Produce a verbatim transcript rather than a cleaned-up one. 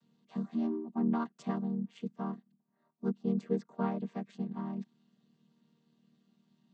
Tell him or not tell him, she thought, looking into his quiet, affectionate eyes.